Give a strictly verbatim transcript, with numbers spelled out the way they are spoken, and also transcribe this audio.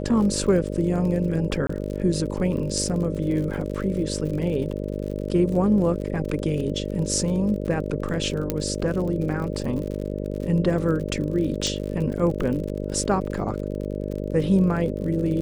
Tom Swift, the young inventor, whose acquaintance some of you have previously made, gave one look at the gauge and, seeing that the pressure was steadily mounting, endeavored to reach and open a stopcock, that he might relieve